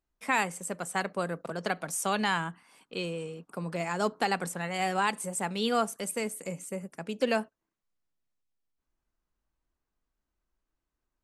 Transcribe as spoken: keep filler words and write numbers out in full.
pareja, se hace pasar por, por otra persona, eh, como que adopta la personalidad de Bart, se hace amigos. Ese es ese es el capítulo.